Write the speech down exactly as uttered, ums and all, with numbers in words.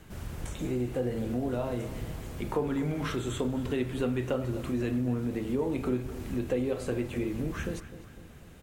les états d'animaux là, et, et comme les mouches se sont montrées les plus embêtantes de tous les animaux, même des lions, et que le, le tailleur savait tuer les mouches,